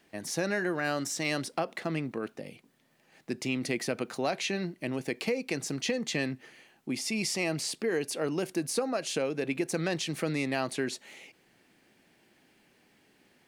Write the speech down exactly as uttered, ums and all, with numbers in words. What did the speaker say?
and centered around Sam's upcoming birthday. The team takes up a collection, and with a cake and some chin-chin, we see Sam's spirits are lifted so much so that he gets a mention from the announcers.